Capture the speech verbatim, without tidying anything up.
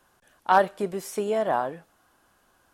arkebuserar